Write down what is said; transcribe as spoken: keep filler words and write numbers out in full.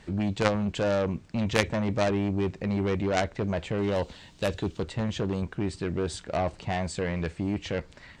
We don't um, inject anybody with any radioactive material that could potentially increase the risk of cancer in the future.